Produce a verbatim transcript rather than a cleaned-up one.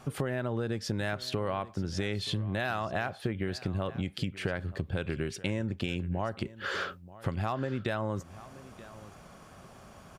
For analytics and App Store optimization, now AppFigures can help you keep track of competitors and the game market. From how many downloads